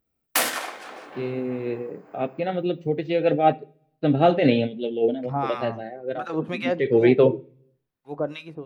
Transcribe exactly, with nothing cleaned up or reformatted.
कि आपकी ना मतलब छोटी सी अगर बात संभालते नहीं है, मतलब लोग ना, बस थोड़ा सा हाँ, ऐसा है, अगर मतलब आपसे उसमें क्या है, मिस्टेक हो वो गई तो। वो करने की सोच